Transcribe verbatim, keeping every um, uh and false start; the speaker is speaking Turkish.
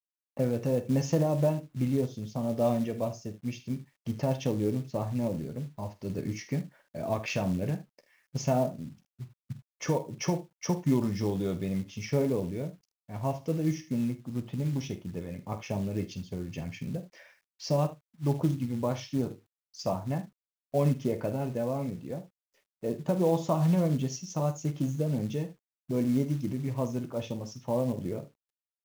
Evet, evet. Mesela ben biliyorsun sana daha önce bahsetmiştim. Gitar çalıyorum, sahne alıyorum haftada üç gün e, akşamları. Mesela çok çok çok yorucu oluyor benim için. Şöyle oluyor. Yani haftada üç günlük rutinim bu şekilde benim. Akşamları için söyleyeceğim şimdi. Saat dokuz gibi başlıyor sahne. on ikiye kadar devam ediyor. E, tabii o sahne öncesi saat sekizden önce böyle yedi gibi bir hazırlık aşaması falan oluyor.